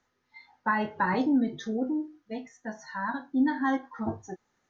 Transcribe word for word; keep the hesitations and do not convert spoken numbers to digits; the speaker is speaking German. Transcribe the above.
Bei beiden Methoden wächst das Haar innerhalb kurzer